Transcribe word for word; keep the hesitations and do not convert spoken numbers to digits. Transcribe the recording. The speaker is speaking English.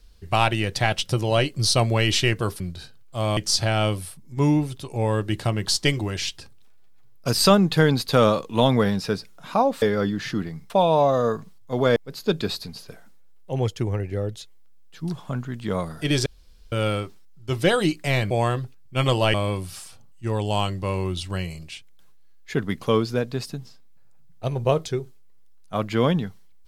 body attached to the light in some way, shape, or form. Uh, lights have moved or become extinguished. A son turns to Longwei and says, how far are you shooting? Far away. What's the distance there? Almost two hundred yards. two hundred yards. It is uh, the very end form, none of light of your longbow's range. Should we close that distance? I'm about to. I'll join you.